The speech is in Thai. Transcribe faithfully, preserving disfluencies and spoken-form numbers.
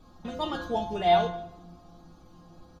มันก็มาทวงกูแล้ว